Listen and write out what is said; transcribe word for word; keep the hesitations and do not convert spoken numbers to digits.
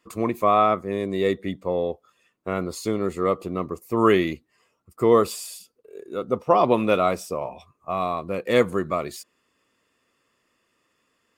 twenty-five in the A P poll, and the Sooners are up to number three. Of course, the problem that I saw, uh, that everybody saw,